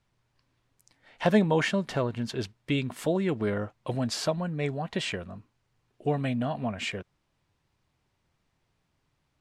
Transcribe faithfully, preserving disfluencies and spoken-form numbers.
Having emotional intelligence is being fully aware of when someone may want to share them or may not want to share them.